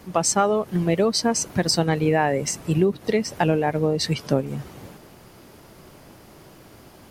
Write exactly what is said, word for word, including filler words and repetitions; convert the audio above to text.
Han pasado numerosas personalidades ilustres a lo largo de su historia.